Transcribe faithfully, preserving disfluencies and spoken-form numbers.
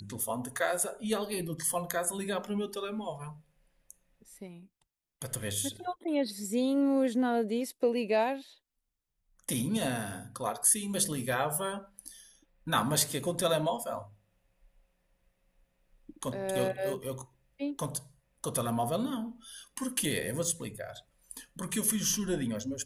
o telefone de casa e alguém do telefone de casa ligar para o meu telemóvel. Sim. Para tu Mas veres. tu não tinhas vizinhos, nada disso para ligar? Tinha, claro que sim, mas ligava. Não, mas que é com telemóvel? Com, eu, Ah, eu, eu- sim. com, te- com telemóvel não. Porquê? Eu vou-te explicar. Porque eu fiz juradinho aos meus